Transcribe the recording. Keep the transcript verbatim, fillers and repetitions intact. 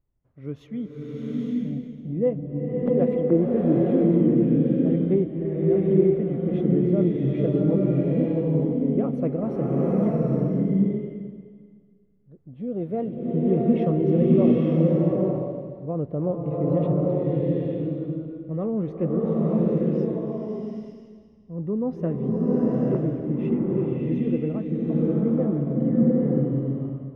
Je suis, il est, la fidélité de Dieu qui, malgré l'infinité du péché des hommes et du châtiment de Dieu, garde sa grâce à des lumières. Dieu révèle qu'il est riche en miséricorde. Voir notamment Éphésiens chapitre un, en allant jusqu'à donner son sacrifice. En donnant sa vie au péché, Jésus révélera qu'il porte lui-même le dire.